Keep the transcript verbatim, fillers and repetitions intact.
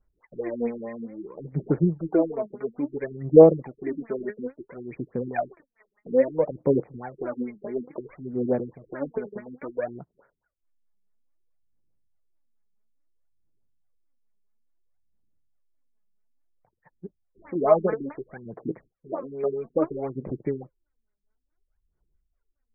ho visto subito, ho fatto subito in un giorno, tutti gli episodi che mi aspettano velocissimo gli altri. E allora poi lo sono anche la quinta, io ti consiglio di vedere sinceramente perché è molto bella. Sì, la guardi su Netflix, ma non so se vuoi che ti spiego.